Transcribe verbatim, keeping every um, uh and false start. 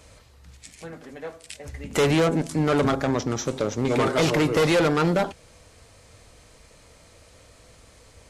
Bueno, primero, el criterio no lo marcamos nosotros, Miquel. El criterio lo manda